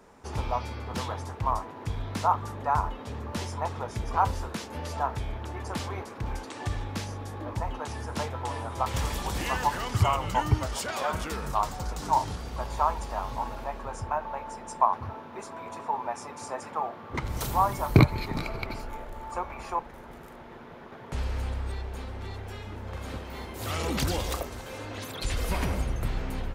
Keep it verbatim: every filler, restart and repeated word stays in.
Mister Lucky for the rest of mine. Look, Dad, this necklace is absolutely stunning. It's a really beautiful piece. The necklace is available in a luxury wooden mahogany style box with a very light at the top that shines down on the necklace and makes it sparkle. This beautiful message says it all. Supplies are very limited this year, so be sure. Round one.